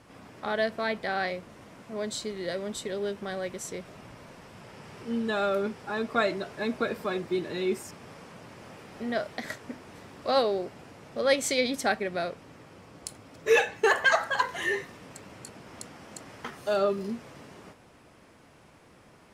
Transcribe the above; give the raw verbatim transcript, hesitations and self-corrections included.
Ada, if I die, I want you to, I want you to live my legacy. No, I'm quite, I'm quite fine being an ace. No. Whoa. What legacy are you talking about? um...